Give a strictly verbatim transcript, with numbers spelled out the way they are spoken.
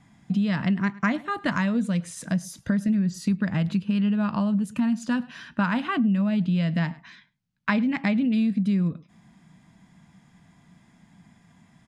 Yeah, and I, I thought that I was like a person who was super educated about all of this kind of stuff, but I had no idea that I didn't I didn't know you could do